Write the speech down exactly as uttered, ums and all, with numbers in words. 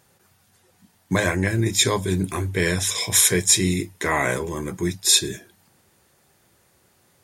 Mae angen i ti ofyn am beth hoffet ti gael yn y bwyty.